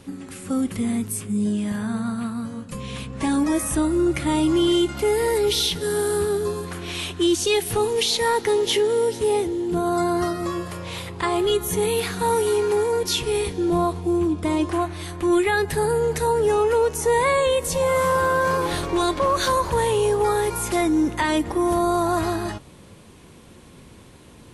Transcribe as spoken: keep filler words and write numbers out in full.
否的自由。当我松开你的手，一些风沙哽住眼眸，爱你最后一幕却模糊带过，不让疼痛涌入嘴角。我不后悔我曾爱过，